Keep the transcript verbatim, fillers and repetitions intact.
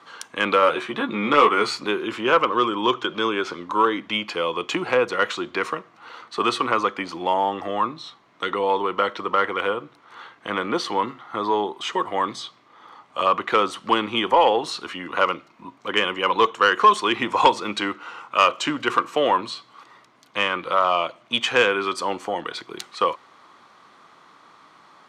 And uh, if you didn't notice, if you haven't really looked at Nilius in great detail, the two heads are actually different. So this one has like these long horns that go all the way back to the back of the head. And then this one has little short horns uh, because when he evolves, if you haven't, again, if you haven't looked very closely, he evolves into uh, two different forms. And uh, each head is its own form, basically. So